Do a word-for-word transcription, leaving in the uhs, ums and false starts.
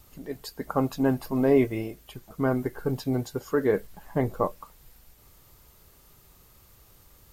Into the Continental Navy to command the Continental frigate "Hancock".